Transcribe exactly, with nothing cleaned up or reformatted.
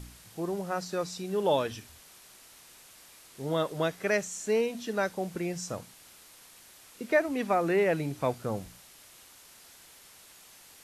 por um raciocínio lógico, uma, uma crescente na compreensão. E quero me valer, Aline Falcão,